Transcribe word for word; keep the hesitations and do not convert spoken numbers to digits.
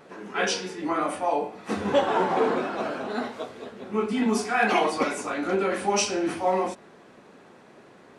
einschließlich meiner Frau. Nur die muss keinen Ausweis zeigen. Könnt ihr euch vorstellen, wie Frauen auf